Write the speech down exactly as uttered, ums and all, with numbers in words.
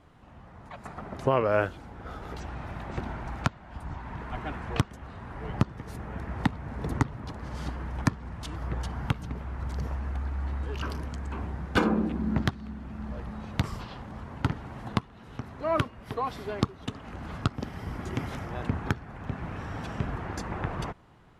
It's not bad. I kind of got him! Cross his ankles.